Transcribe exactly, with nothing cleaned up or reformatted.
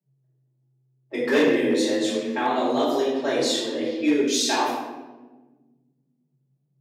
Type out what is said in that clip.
The good news is we found a lovely place with a huge south